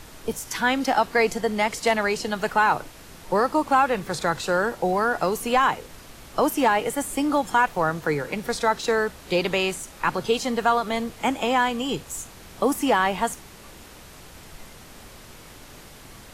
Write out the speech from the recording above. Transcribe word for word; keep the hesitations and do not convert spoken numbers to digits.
It's time to upgrade to the next generation of the cloud, Oracle Cloud Infrastructure, or O C I. O C I is a single platform for your infrastructure, database, application development, and A I needs. O C I has